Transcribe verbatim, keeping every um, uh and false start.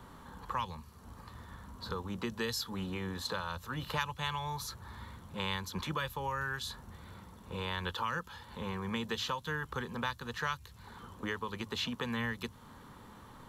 problem. So we did this, we used uh, three cattle panels and some two by fours and a tarp, and we made this shelter, put it in the back of the truck. We were able to get the sheep in there, get